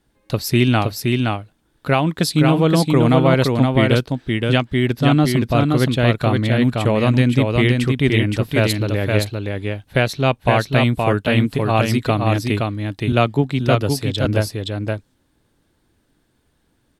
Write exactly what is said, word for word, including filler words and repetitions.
ਤਫਸੀਲ ਨਾਲ ਤਫਸੀਲ ਨਾਲ crown casino ਵੱਲੋਂ ਕਰੋਨਾ ਵਾਇਰਸ ਤੋਂ ਪੀੜਤ ਜਾਂ ਪੀੜਤਾਂ ਨਾਲ ਸੰਪਰਕ ਵਿੱਚ ਆਏ ਕਾਮਿਆਂ ਨੂੰ ਚੌਦਾਂ ਦਿਨ ਦੀ ਪੇਡ ਛੁੱਟੀ ਦੇਣ ਦਾ ਫੈਸਲਾ ਲਿਆ ਗਿਆ। ਫੈਸਲਾ ਪਾਰਟ ਟਾਈਮ ਫੁੱਲ ਟਾਈਮ ਤੇ ਆਰਜ਼ੀ ਕਾਮਿਆਂ ਤੇ ਲਾਗੂ ਕੀਤਾ ਦੱਸਿਆ ਜਾਂਦਾ ਹੈ।